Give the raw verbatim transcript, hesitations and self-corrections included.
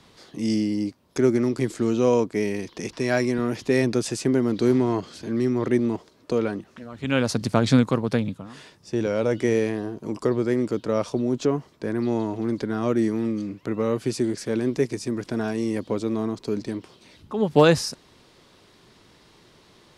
y creo que nunca influyó que esté alguien o no esté, entonces siempre mantuvimos el mismo ritmo todo el año. Me imagino la satisfacción del cuerpo técnico, ¿no? Sí, la verdad que el cuerpo técnico trabajó mucho, tenemos un entrenador y un preparador físico excelentes que siempre están ahí apoyándonos todo el tiempo. ¿Cómo podés